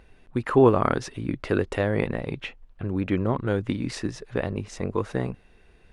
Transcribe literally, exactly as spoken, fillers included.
We call ours a utilitarian age, and we do not know the uses of any single thing.